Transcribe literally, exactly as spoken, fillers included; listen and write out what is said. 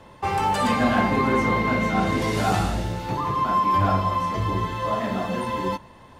ในขณะที่พระสงฆ์พรรษาดีกาปฏิกาของสกุลก็ให้เรานึกถึง